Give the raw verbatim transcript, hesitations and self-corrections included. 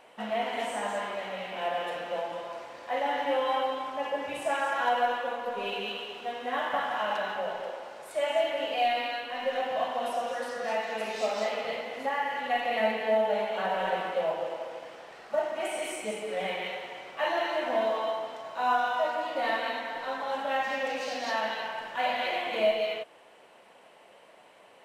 Ayan, kasama niya ngayong araw ito. Alam niyo, nag-umpisa ang araw ko today ng napaka-araw ko. seven A M, andun po ako sa first graduation na inakilan ko ngayong araw ito. But this is different. Alam niyo mo, uh, kanina, ang mga graduation na I ended,